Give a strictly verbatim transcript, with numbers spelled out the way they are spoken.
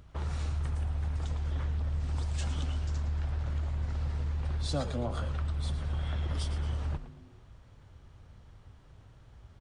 جزاك الله خير.